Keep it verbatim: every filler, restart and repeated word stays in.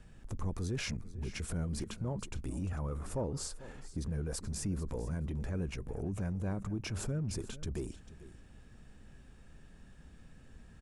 The proposition, which affirms it not to be, however false, is no less conceivable and intelligible than that which affirms it to be.